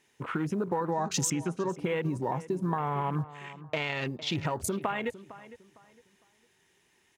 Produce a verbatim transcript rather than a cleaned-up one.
cruising the boardwalk. She sees this little kid. He's lost his mom, and she helps him find it.